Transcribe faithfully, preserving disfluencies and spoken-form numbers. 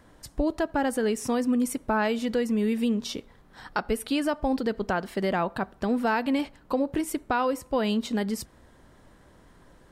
Disputa para as eleições municipais de dois mil e vinte. A pesquisa aponta o deputado federal Capitão Wagner como principal expoente na disputa.